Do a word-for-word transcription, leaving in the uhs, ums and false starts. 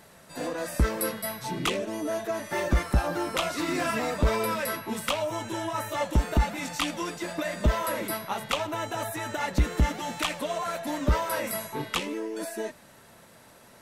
Coração, dinheiro na carteira, carro baixo e aí boy. O zorro do assalto tá vestido de playboy. As donas da cidade tudo quer colar com nós. Eu tenho um segredo.